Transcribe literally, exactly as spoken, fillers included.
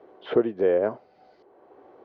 solidaire.